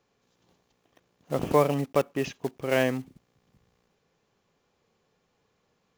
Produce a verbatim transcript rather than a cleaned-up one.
оформи подписку прайм